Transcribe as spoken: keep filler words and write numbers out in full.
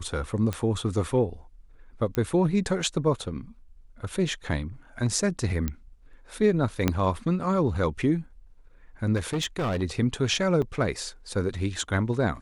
water from the force of the fall. But before he touched the bottom, a fish came and said to him, "Fear nothing, Halfman, I will help you." And the fish guided him to a shallow place so that he scrambled out.